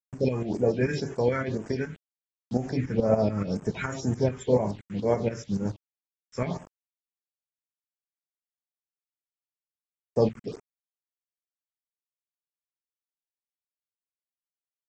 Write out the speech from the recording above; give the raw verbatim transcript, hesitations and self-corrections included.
لو لو درست القواعد وكده ممكن تبقى تتحسن فيها بسرعة في موضوع الرسم ده، صح؟ طب